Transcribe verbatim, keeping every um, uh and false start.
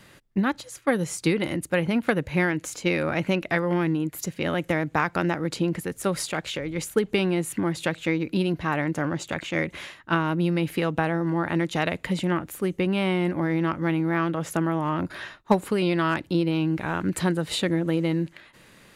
Not just for the students, but I think for the parents too. I think everyone needs to feel like they're back on that routine because it's so structured. Your sleeping is more structured. Your eating patterns are more structured. Um, you may feel better, more energetic because you're not sleeping in or you're not running around all summer long. Hopefully you're not eating um, tons of sugar-laden